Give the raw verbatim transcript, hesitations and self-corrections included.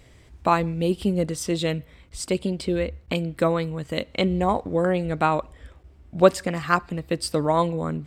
by making a decision, sticking to it, and going with it, and not worrying about what's going to happen if it's the wrong one,